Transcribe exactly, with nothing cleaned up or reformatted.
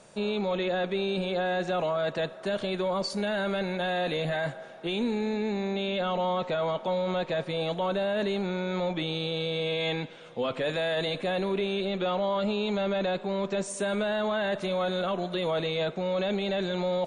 لأبيه آزر أتتخذ أصناما آلهة إني أراك وقومك في ضلال مبين وكذلك نري إبراهيم ملكوت السماوات والأرض وليكون من الموقنين